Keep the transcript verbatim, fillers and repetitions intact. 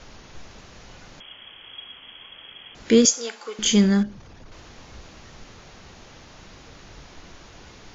песни кучина.